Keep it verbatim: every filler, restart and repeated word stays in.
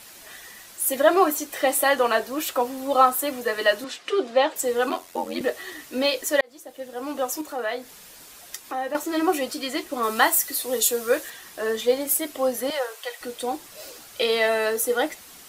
C'est vraiment aussi très sale dans la douche. Quand vous vous rincez, vous avez la douche toute verte, c'est vraiment horrible. Mais cela dit, ça fait vraiment bien son travail. Euh, personnellement, je l'ai utilisé pour un masque sur les cheveux. Euh, je l'ai laissé poser euh, quelques temps. Et euh, c'est vrai que